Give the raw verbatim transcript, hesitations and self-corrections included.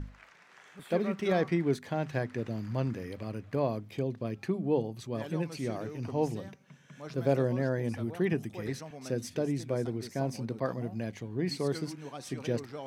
W T I P was contacted on Monday about a dog killed by two wolves while in its yard in Hovland. The veterinarian who treated the case said studies by the Wisconsin Department of Natural Resources suggest